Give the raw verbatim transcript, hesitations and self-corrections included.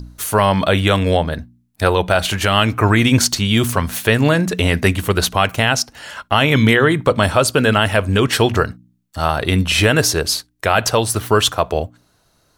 from a young woman. Hello, Pastor John. Greetings to you from Finland, and thank you for this podcast. I am married, but my husband and I have no children. Uh, in Genesis, God tells the first couple